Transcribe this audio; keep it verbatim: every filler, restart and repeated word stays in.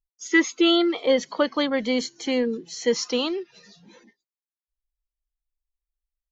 Cysteine is quickly reduced to cysteine.